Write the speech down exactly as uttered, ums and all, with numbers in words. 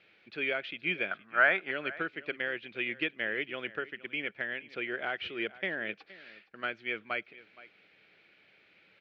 until you actually do them, right? You're only perfect at marriage until you get married. You're only perfect at being a parent until you're actually a parent. It reminds me of Mike